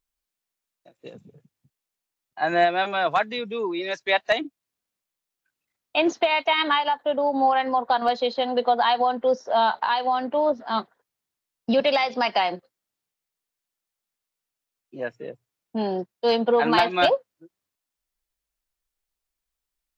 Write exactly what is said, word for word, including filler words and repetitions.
Yes, yes, yes. And uh, ma'am, uh, what do you do in your spare time? In spare time, I love to do more and more conversation because I want to uh, I want to uh, utilize my time. Yes, yes. Hmm. To improve And my ma'am, uh, skill.